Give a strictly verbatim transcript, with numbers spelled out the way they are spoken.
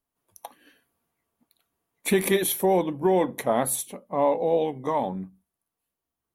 Tickets for the broadcast are all gone.